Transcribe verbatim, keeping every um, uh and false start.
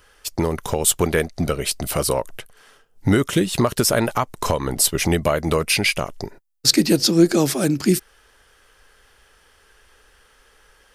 und Korrespondentenberichten versorgt. Möglich macht es ein Abkommen zwischen den beiden deutschen Staaten. Es geht ja zurück auf einen Brief